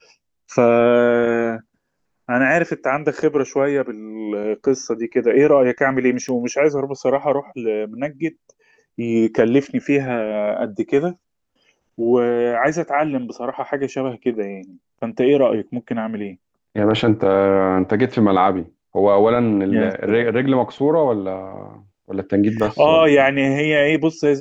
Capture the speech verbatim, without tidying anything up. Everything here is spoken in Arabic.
فانا عارف انت عندك خبرة شوية بالقصة دي كده، ايه رأيك اعمل ايه؟ مش مش عايز اروح بصراحة، اروح لمنجد يكلفني فيها قد كده، وعايز اتعلم بصراحة حاجة شبه كده يعني. فانت ايه رأيك ممكن اعمل ايه؟ يا باشا انت انت جيت في ملعبي. هو اولا ال- يا الر- سلام. الرجل مكسوره ولا ولا التنجيد بس اه ولا؟ يعني هي ايه، بص، هي